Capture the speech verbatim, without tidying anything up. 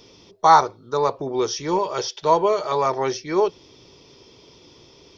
Part de la població es troba a la regió